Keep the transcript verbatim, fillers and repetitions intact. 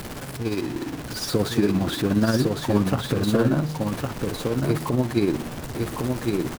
eh, socioemocional con otras personas, con otras personas, es como que, es como que